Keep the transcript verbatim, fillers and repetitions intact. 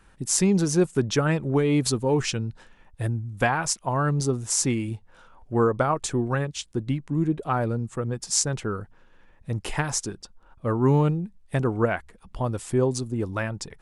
It seems as if the giant waves of ocean and vast arms of the sea were about to wrench the deep-rooted island from its center and cast it, a ruin and a wreck, upon the fields of the Atlantic.